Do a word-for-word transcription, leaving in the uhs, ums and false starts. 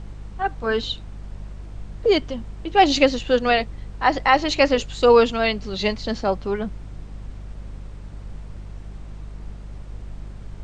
Ah, pois. Podia ter. E tu achas que essas pessoas não eram. ach- Achas que essas pessoas não eram inteligentes nessa altura?